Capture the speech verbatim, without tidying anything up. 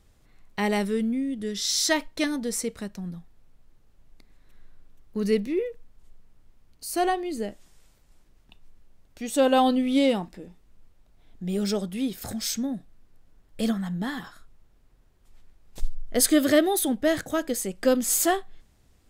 à la venue de chacun de ses prétendants. Au début, ça l'amusait. Puis ça l'a ennuyé un peu. Mais aujourd'hui, franchement, elle en a marre. Est-ce que vraiment son père croit que c'est comme ça